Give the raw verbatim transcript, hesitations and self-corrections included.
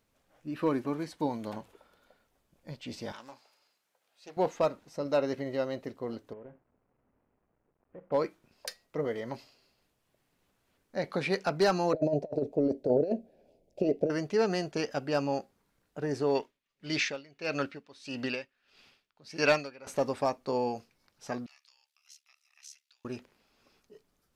i fori corrispondono e ci siamo. Si può far saldare definitivamente il collettore e poi proveremo. Eccoci, abbiamo ora montato il collettore che preventivamente abbiamo reso liscio all'interno il più possibile, considerando che era stato fatto saldato a settori.